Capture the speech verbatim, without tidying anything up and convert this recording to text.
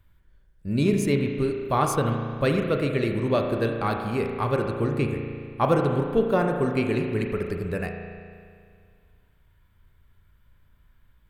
நீர் சேமிப்பு, பாசனம், பயிர் வகைகளை உருவாக்குதல் ஆகிய அவரது கொள்கைகள் அவரது முற்போக்கான கொள்கைகளை வெளிப்படுத்துகின்றன.